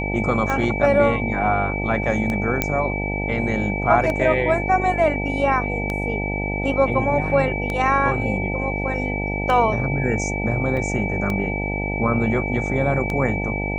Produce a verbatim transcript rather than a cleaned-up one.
Y cuando Ah, fui pero, también a, like a Universal, en el ok, pero parque, cuéntame del viaje en sí. Tipo, el ¿cómo fue el viaje, viaje? óyeme, ¿Cómo fue el todo? déjame, dec- déjame decirte también, cuando yo, yo fui al aeropuerto,